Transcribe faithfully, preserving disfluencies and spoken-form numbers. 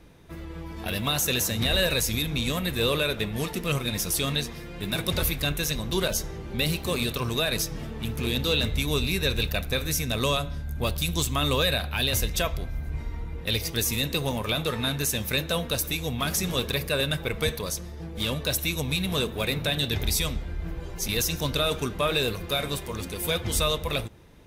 Además, se le señala de recibir millones de dólares de múltiples organizaciones de narcotraficantes en Honduras, México y otros lugares, incluyendo el antiguo líder del cartel de Sinaloa, Joaquín Guzmán Loera, alias El Chapo. El expresidente Juan Orlando Hernández se enfrenta a un castigo máximo de tres cadenas perpetuas y a un castigo mínimo de cuarenta años de prisión, si es encontrado culpable de los cargos por los que fue acusado por la justicia.